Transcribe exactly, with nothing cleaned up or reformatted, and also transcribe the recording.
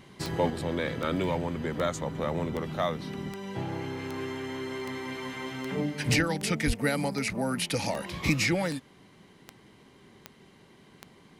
Focus on that, and I knew I wanted to be a basketball player. I wanted to go to college. Gerald took his grandmother's words to heart. He joined